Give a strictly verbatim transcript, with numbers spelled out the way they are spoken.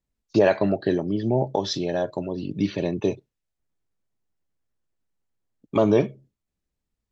Si era como que lo mismo o si era como di- diferente. ¿Mandé?